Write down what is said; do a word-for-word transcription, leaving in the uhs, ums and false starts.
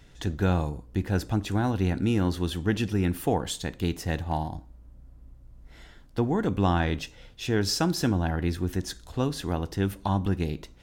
to go because punctuality at meals was rigidly enforced at Gateshead Hall. The word oblige shares some similarities with its close relative obligate,